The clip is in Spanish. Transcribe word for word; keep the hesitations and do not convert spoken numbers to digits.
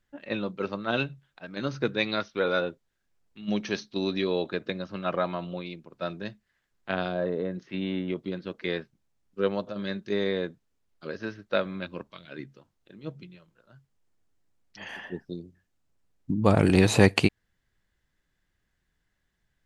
En lo personal, al menos que tengas, ¿verdad? Mucho estudio o que tengas una rama muy importante, ah, en sí yo pienso que remotamente a veces está mejor pagadito, en mi opinión, ¿verdad? Así que sí. Vale, o sea que